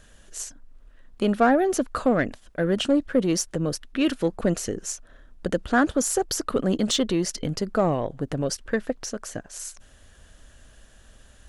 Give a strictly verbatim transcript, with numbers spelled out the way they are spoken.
The environs of Corinth originally produced the most beautiful quinces, but the plant was subsequently introduced into Gaul with the most perfect success.